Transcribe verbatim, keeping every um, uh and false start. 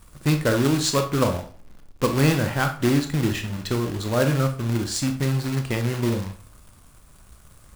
I think I really slept at all, but lay in a half-dazed condition until it was light enough for me to see things in the canyon below.